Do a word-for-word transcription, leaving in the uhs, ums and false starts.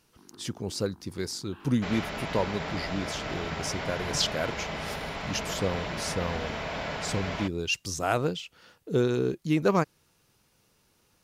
se o Conselho tivesse proibido totalmente os juízes de, de aceitarem esses cargos. Isto são, são, são medidas pesadas uh, e ainda bem.